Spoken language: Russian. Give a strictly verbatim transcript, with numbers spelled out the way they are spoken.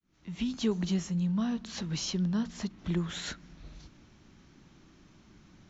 видео где занимаются восемнадцать плюс